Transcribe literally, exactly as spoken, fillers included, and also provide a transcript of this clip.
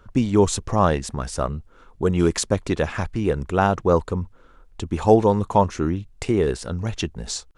be your surprise, my son, when you expected a happy and glad welcome, to behold on the contrary tears and wretchedness.